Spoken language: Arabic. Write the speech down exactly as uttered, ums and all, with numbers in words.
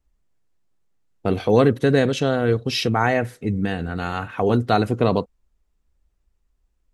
فالحوار ابتدى يا باشا يخش معايا في ادمان. انا حاولت على فكره